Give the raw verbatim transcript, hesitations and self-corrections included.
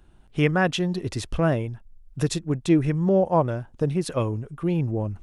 He imagined, it is plain, that it would do him more honour than his own green one.